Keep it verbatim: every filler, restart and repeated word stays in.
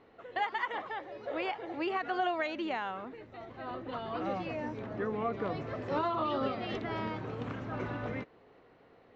we we have the little radio. Oh, no. Thank you. You're welcome. Oh. Thank you, David.